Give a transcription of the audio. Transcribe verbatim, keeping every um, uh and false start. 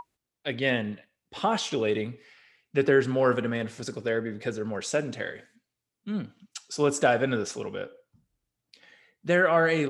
again, postulating that there's more of a demand for physical therapy because they're more sedentary. Mm. So let's dive into this a little bit. There are a